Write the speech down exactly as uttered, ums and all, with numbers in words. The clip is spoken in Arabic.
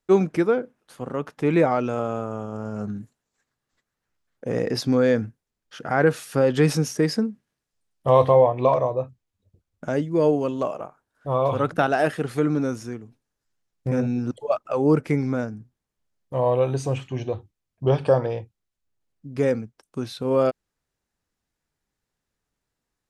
يوم كده اتفرجت لي على آه، اسمه ايه، مش عارف، آه، جيسون ستيسن. اه طبعا الاقرع ده. ايوه هو اللي اقرع. اه. اتفرجت على اخر فيلم نزله، مم. كان اللي هو A Working Man. اه لا لسه ما شفتوش ده. بيحكي عن ايه؟ جامد. بص هو